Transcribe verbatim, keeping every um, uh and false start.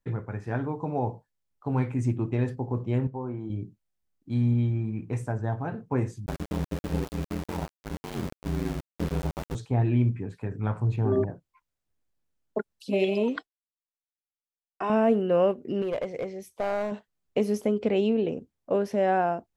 Me parece algo como, como de que si tú tienes poco tiempo y, y estás de afán, pues los quedan limpios, que es la funcionalidad. ¿Qué? Ay, no, mira, es- eso está, eso está increíble. O sea,